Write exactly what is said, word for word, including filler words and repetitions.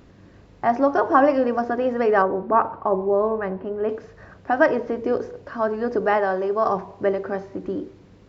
as local public universities make up the bulk of world ranking leagues private institutes continue to bear the label of mediocrity